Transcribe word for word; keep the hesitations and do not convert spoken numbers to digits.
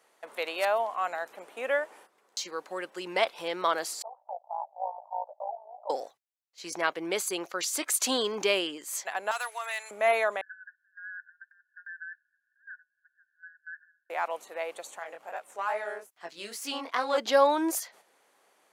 a video on our computer. She reportedly met him on a social platform called Omegle. She's now been missing for sixteen days. Another woman may or may Seattle today just trying to put up flyers. Have you seen Ella Jones?